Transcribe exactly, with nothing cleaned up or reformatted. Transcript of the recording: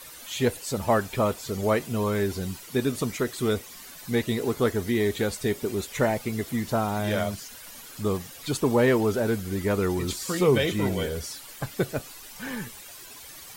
shifts and hard cuts and white noise, and they did some tricks with making it look like a V H S tape that was tracking a few times. Yeah. The just the way it was edited together was so genius.